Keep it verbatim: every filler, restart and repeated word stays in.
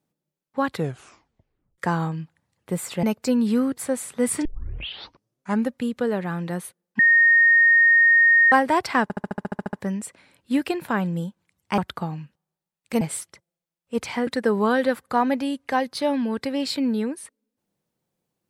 What if? Calm, this connecting you us listen and the people around us. While that happens, you can find me at .com. Connect. It helps to the world of comedy, culture, motivation news.